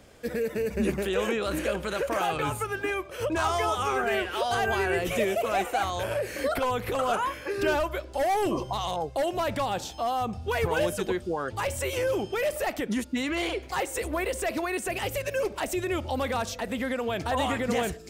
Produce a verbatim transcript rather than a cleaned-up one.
You feel me? Let's go for the pros. I'm going for the noob. No, all right. Oh, why did I do this to myself? Come on, come on. Help me. Oh, uh-oh. Oh my gosh. Um, wait, Pro, what is one, two, three, four. I see you. Wait a second. You see me? I see. Wait a second. Wait a second. I see the noob. I see the noob. Oh my gosh. I think you're gonna win. I think oh, you're gonna yes. win.